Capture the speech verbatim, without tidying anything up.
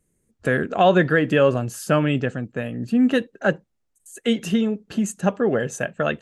they're all the great deals on so many different things. You can get a eighteen piece Tupperware set for like